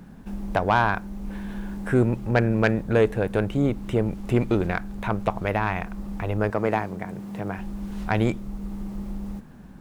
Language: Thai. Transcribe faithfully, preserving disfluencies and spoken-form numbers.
แต่ว่าคือมันมันเลยเถิดจนที่ทีมทีมอื่นอะทำต่อไม่ได้อะอันนี้มันก็ไม่ได้เหมือนกันใช่ไหมอันนี้